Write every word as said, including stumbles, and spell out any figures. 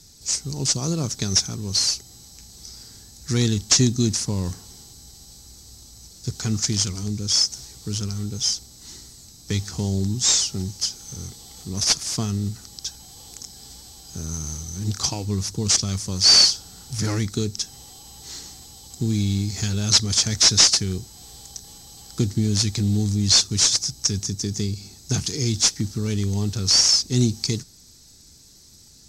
Also, other Afghans had was really too good for the countries around us, the neighbors around us. Big homes and uh, lots of fun. And, uh, in Kabul, of course, life was very good. We had as much access to good music and movies, which is the, the, the, the, that age people really want as any kid.